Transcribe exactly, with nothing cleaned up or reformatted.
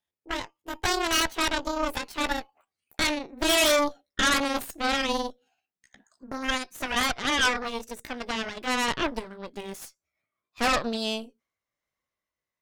But the thing that I try to do is I try to, I'm very honest, very blunt, so I, I always just come to God like, God, I'm dealing with this. Help me.